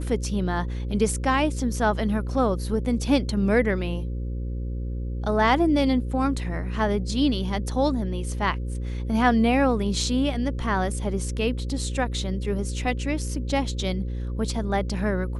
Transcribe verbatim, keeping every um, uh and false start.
Fatima and disguised himself in her clothes with intent to murder me." Aladdin then informed her how the genie had told him these facts, and how narrowly she and the palace had escaped destruction through his treacherous suggestion, which had led to her request.